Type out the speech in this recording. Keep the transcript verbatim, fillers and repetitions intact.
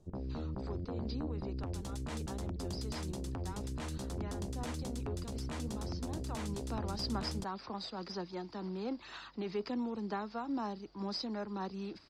Voatery hoe veka mpanampy any amin'ny diocèse ny Mombondava. Miaran-tarika ny Eucharistie masina tao amin'ny paroisse Masindahy François Xavier Antanimena, ny vekany Morondava Monseigneur Marie